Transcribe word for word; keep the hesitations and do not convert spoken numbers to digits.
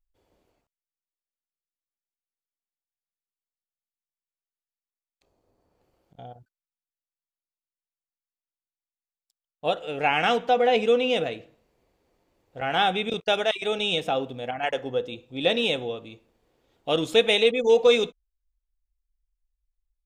हाँ। और राणा उतना बड़ा हीरो नहीं है भाई। राणा अभी भी उतना बड़ा हीरो नहीं है साउथ में, राणा डग्गुबाती विलन ही है वो अभी। और उससे पहले भी वो कोई उत...